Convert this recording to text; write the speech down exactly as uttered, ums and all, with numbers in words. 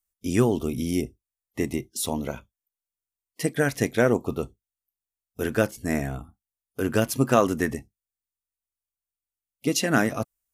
İyi oldu, iyi, dedi sonra. Tekrar tekrar okudu. Irgat ne ya? Irgat mı kaldı dedi. Geçen ay